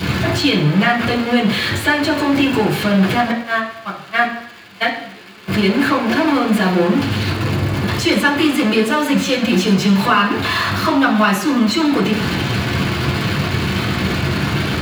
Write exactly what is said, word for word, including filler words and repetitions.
Phát triển Nam Tây Nguyên sang cho công ty cổ phần Camera Quảng Nam đã phiến không thấp hơn giá vốn. Chuyển sang tin diễn biến giao dịch trên thị trường chứng khoán, không nằm ngoài xu hướng chung của thị trường.